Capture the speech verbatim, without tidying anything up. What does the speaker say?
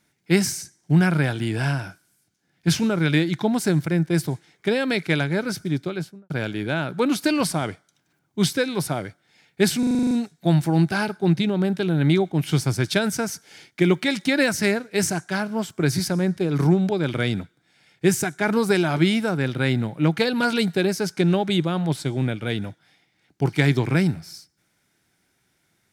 Es una realidad. Es una realidad. ¿Y cómo se enfrenta esto? Créame que la guerra espiritual es una realidad. Bueno, usted lo sabe. Usted lo sabe. Es un confrontar continuamente al enemigo con sus acechanzas, que lo que él quiere hacer es sacarnos precisamente del rumbo del reino. Es sacarnos de la vida del reino. Lo que a él más le interesa es que no vivamos según el reino, porque hay dos reinos.